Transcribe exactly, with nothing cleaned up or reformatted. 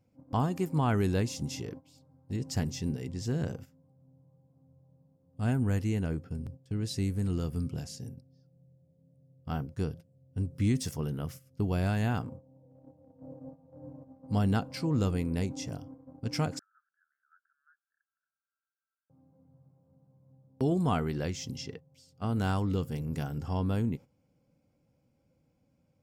I give my relationships the attention they deserve. I am ready and open to receiving love and blessings. I am good and beautiful enough the way I am. My natural loving nature attracts all my relationships are now loving and harmonious.